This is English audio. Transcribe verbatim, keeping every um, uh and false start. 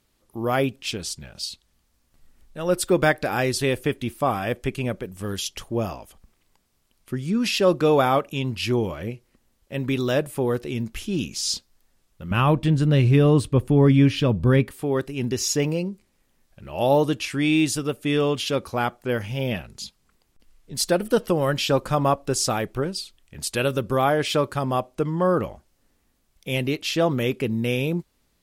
righteousness. Now let's go back to Isaiah fifty-five, picking up at verse twelve. For you shall go out in joy and be led forth in peace. The mountains and the hills before you shall break forth into singing, and all the trees of the field shall clap their hands. Instead of the thorn shall come up the cypress, instead of the brier shall come up the myrtle, and it shall make a name